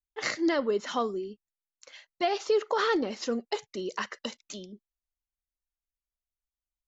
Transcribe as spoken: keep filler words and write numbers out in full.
Merch Newydd Holi. Beth yw'r gwahaniaeth rhwng ydy ac ydi?